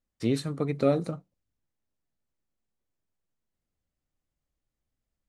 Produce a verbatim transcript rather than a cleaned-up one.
Sí, es un poquito alto.